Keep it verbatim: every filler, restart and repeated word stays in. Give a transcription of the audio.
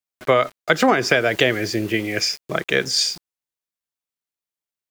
but I just want to say that game is ingenious. Like, it's